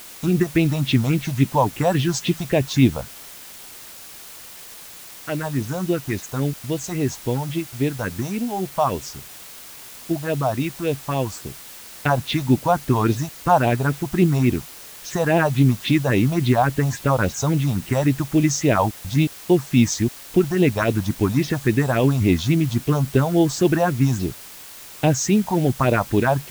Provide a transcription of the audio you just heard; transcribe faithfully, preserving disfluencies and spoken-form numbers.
independentemente de qualquer justificativa. Analisando a questão, você responde, verdadeiro ou falso? O gabarito é falso. Artigo quatorze, parágrafo primeiro. Será admitida a imediata instauração de inquérito policial, de ofício, por delegado de Polícia Federal em regime de plantão ou sobreaviso. Assim como para apurar